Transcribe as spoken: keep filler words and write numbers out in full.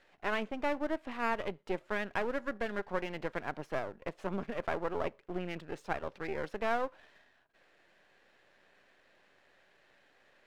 And I think I would have had a different, I would have been recording a different episode if someone, if I would have like leaned into this title three years ago.